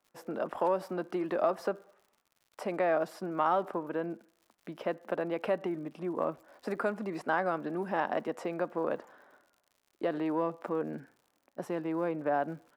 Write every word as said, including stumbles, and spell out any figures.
sådan, og prøver sådan at dele det op, så tænker jeg også sådan meget på, hvordan, vi kan, hvordan jeg kan dele mit liv op. Så det er kun fordi, vi snakker om det nu her, at jeg tænker på, at jeg lever på en, altså jeg lever i en verden,